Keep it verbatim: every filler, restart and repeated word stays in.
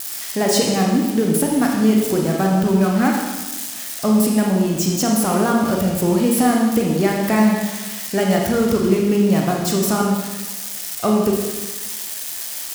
là truyện ngắn Đường sắt Mạn Nhiên của nhà văn Thu Myung Hak. Ông sinh năm một nghìn chín trăm sáu mươi lăm ở thành phố Haesan, tỉnh Yeonggang, là nhà thơ thuộc Liên minh nhà văn Choson. Ông tự